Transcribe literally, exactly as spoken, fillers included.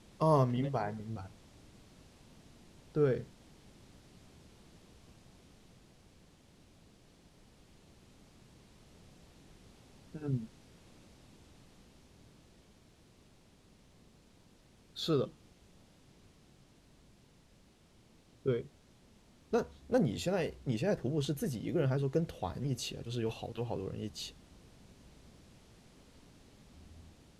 哦，明白明白，对，嗯，是的，对。那那你现在你现在徒步是自己一个人，还是说跟团一起啊？就是有好多好多人一起？